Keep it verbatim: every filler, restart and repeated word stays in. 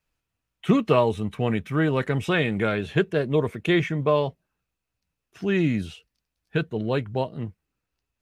two thousand twenty-three. Like I'm saying, guys, hit that notification bell. Please hit the like button.